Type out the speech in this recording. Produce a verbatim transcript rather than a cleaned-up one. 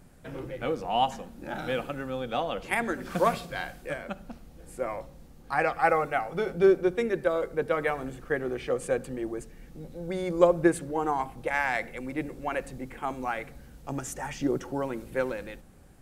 That was awesome. Yeah. You made a hundred million dollars. Cameron crushed that. Yeah. So I don't I don't know. The the the thing that Doug that Doug Ellin, who's the creator of the show, said to me was, we love this one-off gag, and we didn't want it to become like a mustachio twirling villain. It,